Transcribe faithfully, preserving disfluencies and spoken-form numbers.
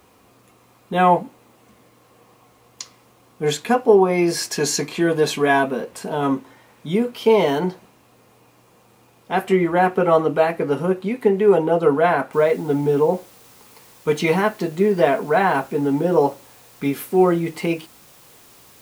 Now, there's a couple ways to secure this rabbet. Um, you can, after you wrap it on the back of the hook, you can do another wrap right in the middle, but you have to do that wrap in the middle before you take